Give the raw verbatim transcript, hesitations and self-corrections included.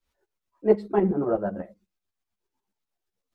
next point ನೋಡೋದಾದ್ರೆ